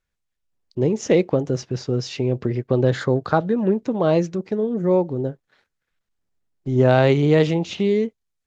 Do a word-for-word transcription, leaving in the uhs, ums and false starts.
Nem sei quantas pessoas tinham, porque quando é show cabe muito mais do que num jogo, né? E aí a gente